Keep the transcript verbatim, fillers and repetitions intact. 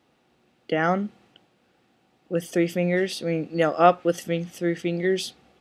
down with three fingers. I mean, no, up with three fingers.